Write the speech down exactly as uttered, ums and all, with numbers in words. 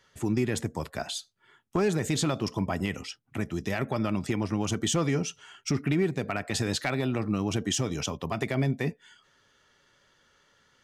difundir este podcast. Puedes decírselo a tus compañeros, retuitear cuando anunciemos nuevos episodios, suscribirte para que se descarguen los nuevos episodios automáticamente